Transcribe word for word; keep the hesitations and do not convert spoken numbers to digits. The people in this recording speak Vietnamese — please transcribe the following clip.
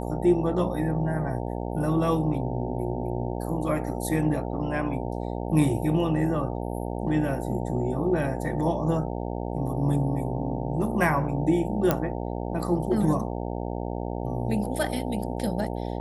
con tim có đội, đâm ra là lâu lâu mình mình, mình không roi thường xuyên được, đâm ra mình nghỉ cái môn đấy rồi. Bây giờ chỉ chủ yếu là chạy bộ thôi, một mình mình lúc nào mình đi cũng được ấy, nó không phụ thuộc. Ừ. Mình cũng vậy, mình cũng kiểu vậy.